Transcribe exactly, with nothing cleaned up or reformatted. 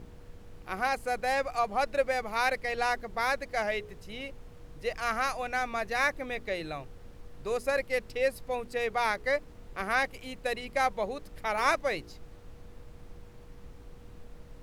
अहाँ सदैव अभद्र व्यवहार कयलाक बाद कहैत छी जे अहाँ ओना मजाकमे कयलहुँ। दोसरकेँ ठेस पहुँचयबाक अहाँक ई तरीका बहुत खराप अछि।